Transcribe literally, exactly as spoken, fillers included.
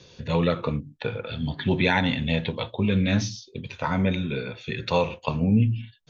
الدولة كنت مطلوب يعني ان هي تبقى كل الناس بتتعامل في اطار قانوني